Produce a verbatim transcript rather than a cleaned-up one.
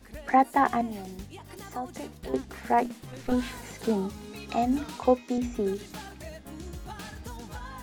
prata onion, salted egg fried fish skin, and kopi C.